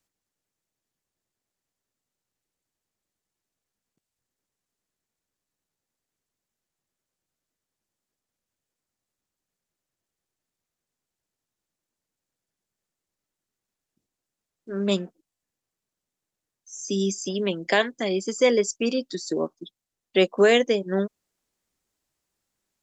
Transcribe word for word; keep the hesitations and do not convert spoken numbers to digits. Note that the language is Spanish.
Me en sí, sí, me encanta. Ese es el espíritu, Sophie. Recuerde, nunca